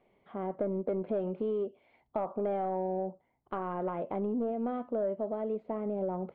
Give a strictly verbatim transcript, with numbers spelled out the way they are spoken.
ค่ะเป็นเป็นเพลงที่ออกแนวอ่าหลายอนิเมะมากเลยเพราะว่าลิซ่าเนี่ยร้อง